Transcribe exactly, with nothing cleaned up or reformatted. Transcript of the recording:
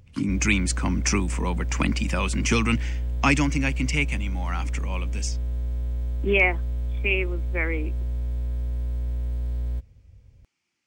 Dreams come true for over twenty thousand children. I don't think I can take any more after all of this. Yeah, she was very